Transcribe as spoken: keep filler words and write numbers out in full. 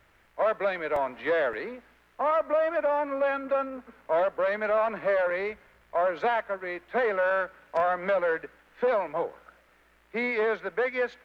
or blame it on Jerry, or blame it on Lyndon, or blame it on Harry, or Zachary Taylor, or Millard Fillmore. He is the biggest